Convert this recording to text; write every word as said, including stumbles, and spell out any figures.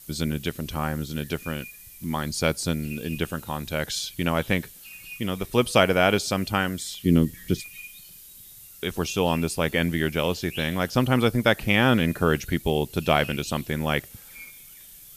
is in a different times and a different mindsets and in different contexts. You know, I think, you know, the flip side of that is sometimes, you know, just if we're still on this like envy or jealousy thing, like sometimes I think that can encourage people to dive into something like,